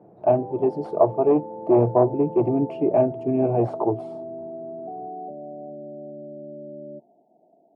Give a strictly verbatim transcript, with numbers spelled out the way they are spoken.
and villages operate their public elementary and junior high schools.